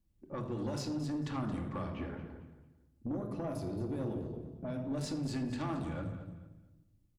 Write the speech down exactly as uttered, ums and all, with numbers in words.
of the Lessons in Tanya project. More classes available at lessons in tanya